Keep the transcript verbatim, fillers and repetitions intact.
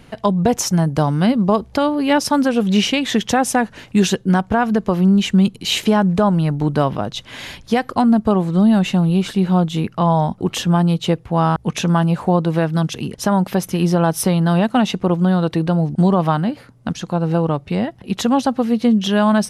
obecne domy, bo to ja sądzę, że w dzisiejszych czasach już naprawdę powinniśmy świadomie budować. Jak one porównują się, jeśli chodzi o utrzymanie ciepła, utrzymanie chłodu wewnątrz i samą kwestię izolacyjną, jak one się porównują do tych domów murowanych, na przykład w Europie? I czy można powiedzieć, że one